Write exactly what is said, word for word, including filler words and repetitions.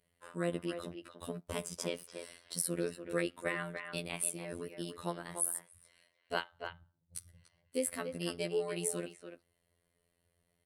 incredibly com- competitive to sort of break ground in S E O with e-commerce. But this company, they've already sort of